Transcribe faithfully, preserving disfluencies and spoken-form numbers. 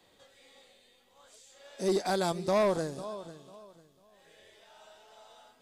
ای علمدار